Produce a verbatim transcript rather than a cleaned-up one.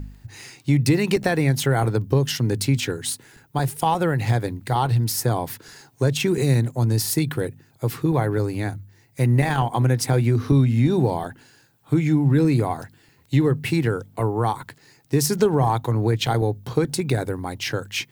You didn't get that answer out of the books from the teachers. My Father in heaven, God himself, let you in on this secret of who I really am. And now I'm going to tell you who you are, who you really are. You are Peter, a rock. This is the rock on which I will put together my church,